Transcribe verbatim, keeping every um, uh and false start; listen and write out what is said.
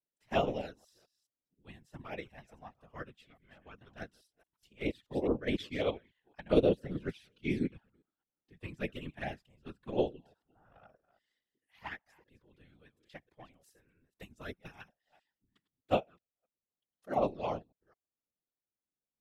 tell us when somebody has unlocked a heart achievement, whether that's T H score ratio. I know those things are skewed to things like Game Pass, games with gold, uh, hacks that people do with checkpoints and things like that. But for a large